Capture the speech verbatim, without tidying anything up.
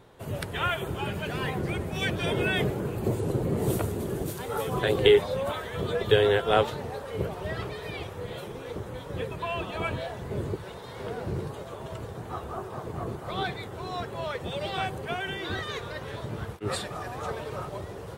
Thank you for doing that, love.